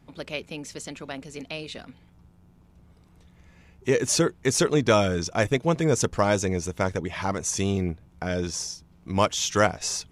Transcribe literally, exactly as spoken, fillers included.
complicate things for central bankers in Asia. Yeah, it, cer- it certainly does. I think one thing that's surprising is the fact that we haven't seen as much stress